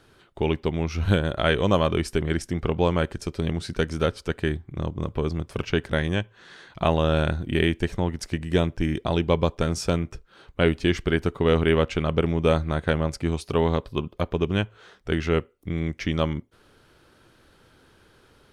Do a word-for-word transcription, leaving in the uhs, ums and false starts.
kvôli tomu, že aj ona má do istej miery s tým problém, aj keď sa to nemusí tak zdať v takej, no, povedzme, tvrdšej krajine, ale jej technologické giganty Alibaba, Tencent majú tiež prietokové ohrievače na Bermuda, na Kajmanských ostrovoch a podobne, takže Čína